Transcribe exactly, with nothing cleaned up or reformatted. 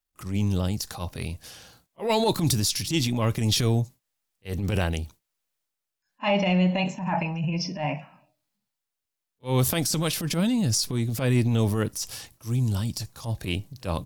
Greenlight Copy. A warm welcome to the Strategic Marketing Show, Aidan Bidani. Hi David, thanks for having me here today. Well, thanks so much for joining us. Well, you can find Aidan over at greenlight copy dot